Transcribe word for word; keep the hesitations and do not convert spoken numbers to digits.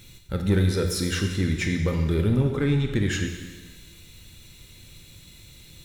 От героизации Шухевича и Бандеры на Украине перешли